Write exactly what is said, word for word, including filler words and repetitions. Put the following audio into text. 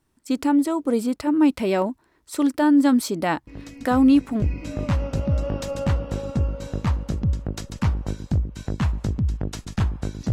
जिथामजौ ब्रैजिथाम मायथाइयाव, सुल्तान जमशीदआ गावनि फं